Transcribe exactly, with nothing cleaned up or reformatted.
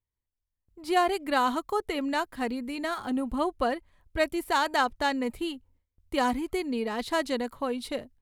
જ્યારે ગ્રાહકો તેમના ખરીદીના અનુભવ પર પ્રતિસાદ આપતા નથી, ત્યારે તે નિરાશાજનક હોય છે.